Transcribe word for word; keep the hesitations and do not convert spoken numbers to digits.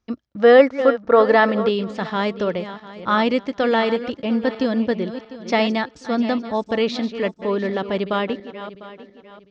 world food പ്രോഗ്രാമിന്റെയും സഹായത്തോടെ ആയിരത്തി തൊള്ളായിരത്തി എൺപത്തി ഒൻപതിൽ ചൈന സ്വന്തം ഓപ്പറേഷൻ ഫ്ലഡ് പോലുള്ള പരിപാടി